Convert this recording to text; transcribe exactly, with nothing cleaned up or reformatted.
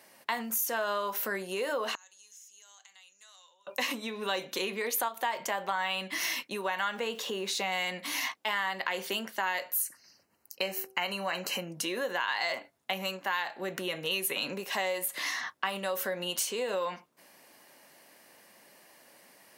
And so for you, how do you feel? And I know you like gave yourself that deadline, you went on vacation, and I think that if anyone can do that, I think that would be amazing, because I know for me too,